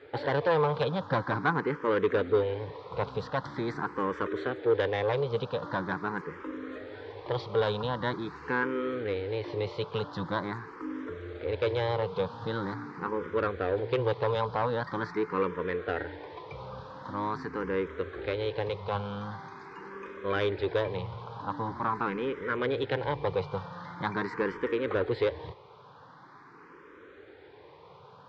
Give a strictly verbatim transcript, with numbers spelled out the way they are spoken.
Laskar itu emang kayaknya gagah banget ya kalau digabung catfish catfish atau satu-satu dan lain-lainnya, jadi kayak gagah banget ya. Terus sebelah ini ada ikan nih, ini jenis cichlid juga ya. Ini kayaknya red devil ya, aku kurang tahu, mungkin buat kamu yang tahu ya tulis di kolom komentar. Terus itu ada itu kayaknya ikan-ikan lain juga nih, aku kurang tahu ini namanya ikan apa guys tuh. Yang garis-garis itu kayaknya bagus ya.